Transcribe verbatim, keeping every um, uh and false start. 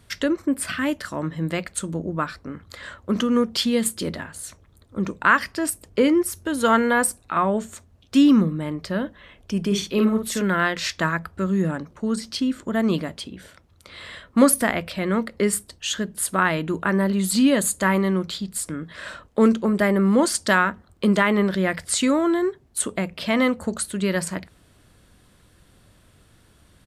bestimmten Zeitraum hinweg zu beobachten. Und du notierst dir das. Und du achtest insbesondere auf die Momente, die dich emotional stark berühren, positiv oder negativ. Mustererkennung ist Schritt zwei. Du analysierst deine Notizen und um deine Muster in deinen Reaktionen zu erkennen, guckst du dir das halt